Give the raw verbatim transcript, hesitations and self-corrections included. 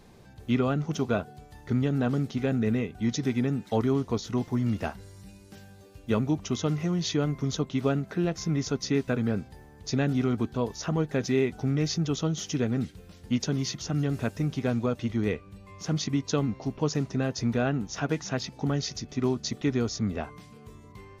이러한 호조가 금년 남은 기간 내내 유지되기는 어려울 것으로 보입니다. 영국 조선 해운시황 분석기관 클락슨 리서치에 따르면 지난 일월부터 삼월까지의 국내 신조선 수주량은 이천이십삼 년 같은 기간과 비교해 삼십이 점 구 퍼센트나 증가한 사백사십구만 씨지티로 집계되었습니다.